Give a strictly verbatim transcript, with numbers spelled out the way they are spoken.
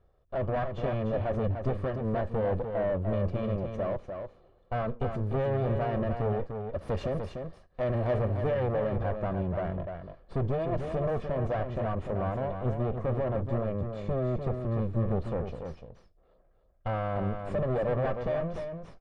a blockchain that has a different method of maintaining itself. Um, it's very environmentally efficient, and it has a very low impact on the environment. So doing a single transaction on Solana is the equivalent of doing two to three Google searches. Um, some of the other blockchains